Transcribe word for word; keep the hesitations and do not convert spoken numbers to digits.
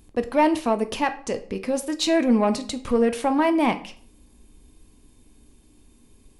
But grandfather kept it because the children wanted to pull it from my neck.